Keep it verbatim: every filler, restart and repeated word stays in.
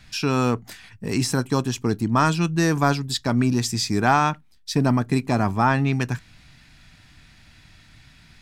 Οι στρατιώτες προετοιμάζονται, βάζουν τις καμήλες στη σειρά σε ένα μακρύ καραβάνι με τα